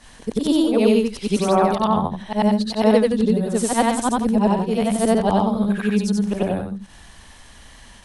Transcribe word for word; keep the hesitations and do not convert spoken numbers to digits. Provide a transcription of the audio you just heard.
He arm and terribly with a sad something about it and said on the crimson throne.